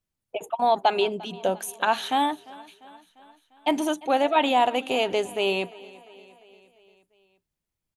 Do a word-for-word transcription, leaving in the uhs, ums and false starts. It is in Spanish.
Es como también detox. Ajá. Entonces puede variar de que desde